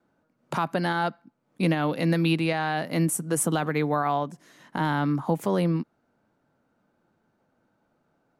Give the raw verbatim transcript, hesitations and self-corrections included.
popping up, you know, in the media, in the celebrity world. Um, hopefully